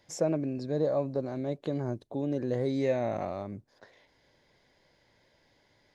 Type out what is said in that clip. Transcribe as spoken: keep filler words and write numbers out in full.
بس انا بالنسبه لي افضل اماكن هتكون اللي هي